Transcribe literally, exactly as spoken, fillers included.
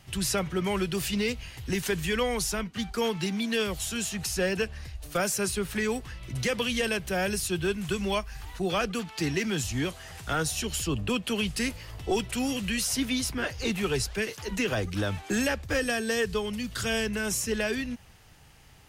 Tout simplement le Dauphiné, les faits de violence impliquant des mineurs se succèdent. Face à ce fléau, Gabriel Attal se donne deux mois pour adopter les mesures. Un sursaut d'autorité autour du civisme et du respect des règles. L'appel à l'aide en Ukraine, c'est la une.